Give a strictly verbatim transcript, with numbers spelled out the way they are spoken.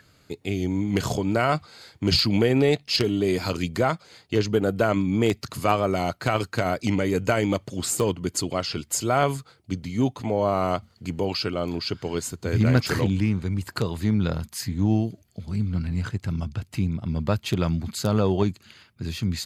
מכונה משומנת של הריגה, יש בן אדם מת כבר על הקרקע עם הידיים הפרוסות בצורה של צלב, בדיוק כמו הגיבור שלנו שפורס את הידיים שלו. אם מתחילים ומתקרבים לציור, רואים לו נניח את המבטים, המבט של המוצא להורג, וזה שמסתכל,